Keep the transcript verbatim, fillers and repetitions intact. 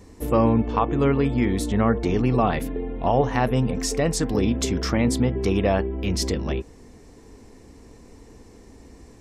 phone popularly used in our daily life, all having extensively to transmit data instantly.